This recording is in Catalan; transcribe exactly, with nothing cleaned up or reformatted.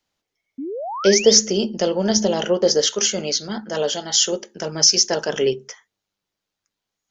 És destí d'algunes de les rutes d'excursionisme de la zona sud del massís del Carlit.